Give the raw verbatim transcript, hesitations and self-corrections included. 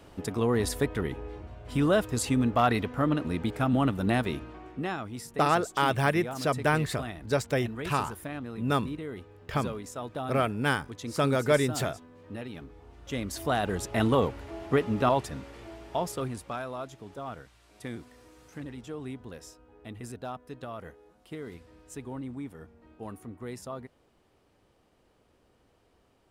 It's a glorious victory. He left his human body to permanently become one of the Na'vi. Now he stays ताल आधारित शब्दांश जस्तै था, नम, ठम र ना सँग गरिन्छ. Nedium, James Flatters and Loke, Britton Dalton. Also his biological daughter, Took, Trinity Jolie Bliss, and his adopted daughter, Carrie Sigourney Weaver, born from Grace August.